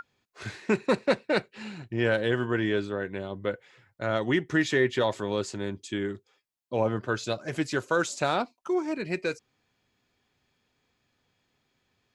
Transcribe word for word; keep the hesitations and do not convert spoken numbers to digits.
Yeah, everybody is right now. But uh, we appreciate y'all for listening to eleven Personnel. If it's your first time, go ahead and hit that